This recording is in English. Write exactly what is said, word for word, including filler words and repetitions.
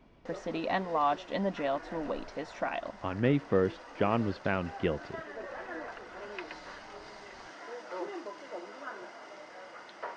City and lodged in the jail to await his trial. On May first, John was found guilty.